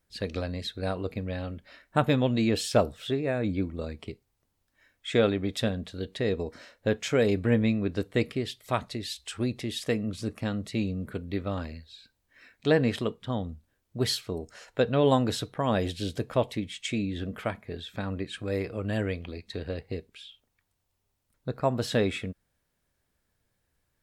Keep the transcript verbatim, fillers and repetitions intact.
said Glenys without looking round. "Have him under yourself, see how you like it." Shirley returned to the table, her tray brimming with the thickest, fattest, sweetest things the canteen could devise. Glenys looked on, wistful, but no longer surprised as the cottage cheese and crackers found its way unerringly to her hips. The conversation